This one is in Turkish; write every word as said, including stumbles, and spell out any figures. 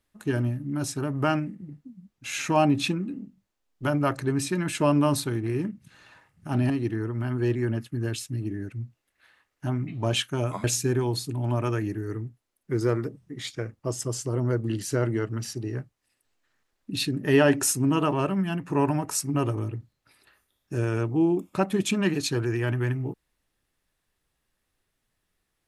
Yani mesela ben şu an için ben de akademisyenim, şu andan söyleyeyim. Yani giriyorum, hem veri yönetimi dersine giriyorum. Hem başka dersleri olsun onlara da giriyorum. Özel işte hassasların ve bilgisayar görmesi diye. İşin A I kısmına da varım, yani programa kısmına da varım. Ee, bu Katü için de geçerliydi. Yani benim bu